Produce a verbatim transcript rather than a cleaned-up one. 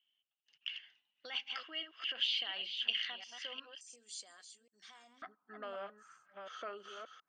Lecwydd Rwsiaidd uchafswm mes lleill